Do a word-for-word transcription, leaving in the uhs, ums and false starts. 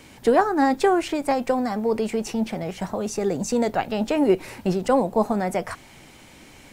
主要呢就是在中南部地区清晨的时候一些零星的短暂阵雨，以及中午过后呢再